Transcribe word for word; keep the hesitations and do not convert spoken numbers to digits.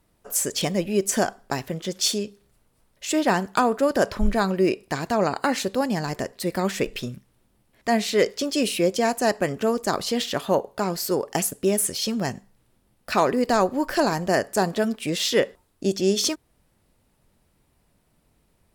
此前的预测 百分之七。 虽然澳洲的通胀率达到了二十多年来的最高水平，但是经济学家在本周早些时候告诉 S B S 新闻，考虑到乌克兰的战争局势以及新